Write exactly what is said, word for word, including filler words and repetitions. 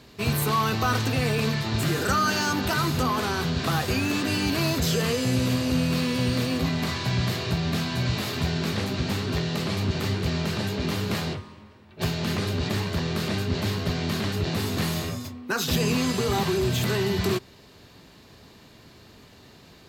Свой портвейн героям Кантона по имени Джейн. Наш Джейн был обычным трудом.